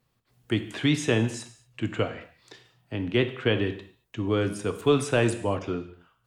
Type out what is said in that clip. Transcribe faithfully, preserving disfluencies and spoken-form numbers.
Pick three cents to try and get credit towards a full size bottle